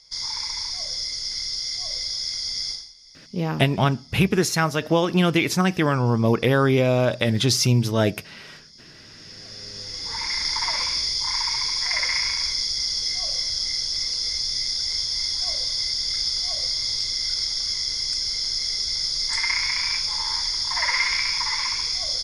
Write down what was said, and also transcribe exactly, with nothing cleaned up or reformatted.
Yeah. And on paper, this sounds like, well, you know, they, it's not like they were in a remote area, and it just seems like.